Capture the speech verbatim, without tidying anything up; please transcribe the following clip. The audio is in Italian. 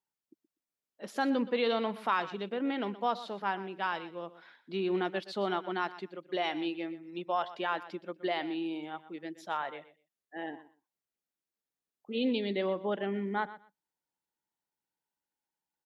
essendo un periodo non facile per me, non posso farmi carico di una persona con altri problemi, che mi porti altri problemi a cui pensare. Eh. Quindi mi devo porre un at